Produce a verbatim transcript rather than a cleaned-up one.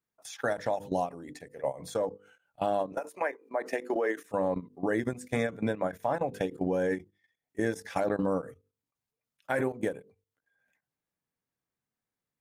scratch off a lottery ticket on. So um, that's my my takeaway from Ravens camp. And then my final takeaway is Kyler Murray. I don't get it.